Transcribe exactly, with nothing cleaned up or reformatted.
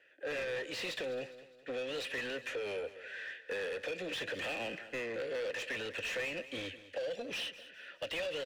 øh, i sidste uge. Du var ude og spille på øh, Pumpehuset i København, mm. øh, og du spillede på Train i Aarhus. Og det har været